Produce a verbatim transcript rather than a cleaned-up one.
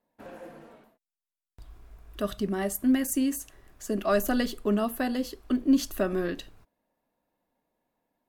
Doch die meisten Messis sind äußerlich unauffällig und nicht vermüllt.